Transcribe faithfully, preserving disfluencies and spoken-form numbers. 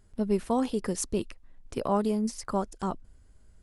But before he could speak, the audience got up.